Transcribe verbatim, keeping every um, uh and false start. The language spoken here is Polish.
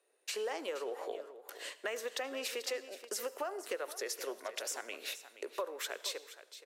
silenie ruchu. Najzwyczajniej w świecie zwykłemu kierowcy jest trudno czasami poruszać się.